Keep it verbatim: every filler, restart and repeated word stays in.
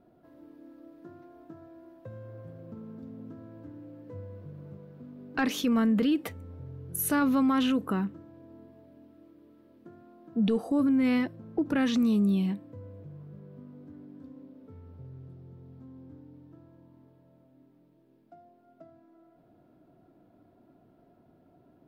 Архимандрит Савва Мажука. Духовное упражнение.